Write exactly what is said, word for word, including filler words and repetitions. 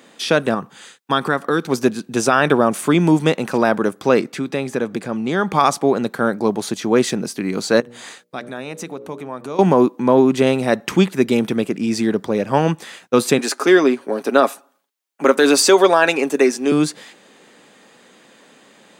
Shutdown. Minecraft Earth was de- designed around free movement and collaborative play, two things that have become near impossible in the current global situation, the studio said. Like Niantic with Pokemon Go, Mo- Mojang had tweaked the game to make it easier to play at home. Those changes clearly weren't enough. But if there's a silver lining in today's news,